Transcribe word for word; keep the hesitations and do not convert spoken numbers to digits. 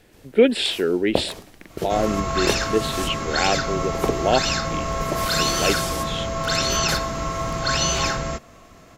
Good sir, responded Missus Rattle with a lofty politeness.